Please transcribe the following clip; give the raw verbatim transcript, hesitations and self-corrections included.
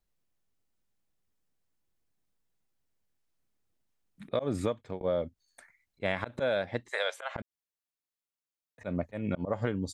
اه بالظبط. هو يعني حتى حته، بس انا حبيت لما كان لما راحوا للمستشفى